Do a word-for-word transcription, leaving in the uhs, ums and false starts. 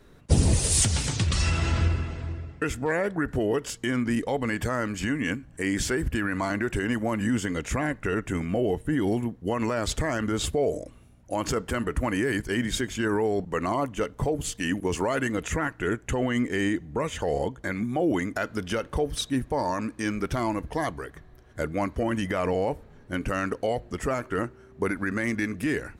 Chris Bragg reports in the Albany Times-Union, a safety reminder to anyone using a tractor to mow a field one last time this fall. On September twenty-eighth, eighty-six-year-old Bernard Jutkowski was riding a tractor towing a brush hog and mowing at the Jutkowski farm in the town of Claverick. At one point, he got off and turned off the tractor, but it remained in gear.